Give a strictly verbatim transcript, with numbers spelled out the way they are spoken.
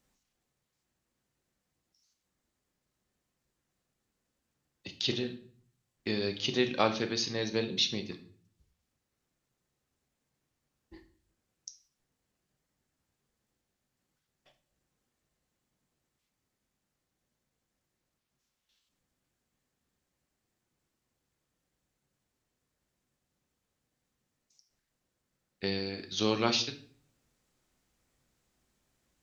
E, Kiril, e, Kiril alfabesini ezberlemiş miydin? E, zorlaştı.